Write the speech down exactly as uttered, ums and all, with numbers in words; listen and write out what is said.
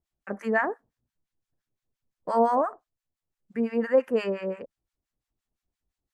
¿Partida? O vivir de que